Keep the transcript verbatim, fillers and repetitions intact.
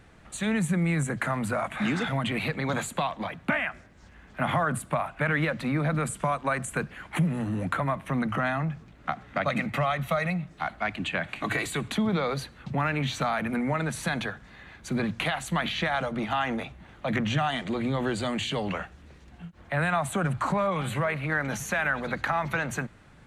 As soon as the music comes up, music? I want you to hit me with a spotlight. Bam! And a hard spot. Better yet, do you have those spotlights that come up from the ground? I, I like can, in pride fighting? I, I can check. Okay, so two of those, one on each side, and then one in the center, so that it casts my shadow behind me, like a giant looking over his own shoulder. And then I'll sort of close right here in the center with the confidence and